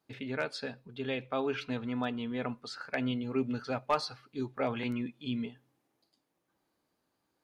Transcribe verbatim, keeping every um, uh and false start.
Федерация уделяет повышенное внимание мерам по сохранению рыбных запасов и управлению ими.